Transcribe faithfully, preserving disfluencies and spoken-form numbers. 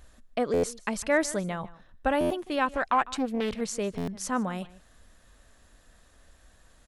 At least, I scarcely know, but I think the author ought to have made her save him some way.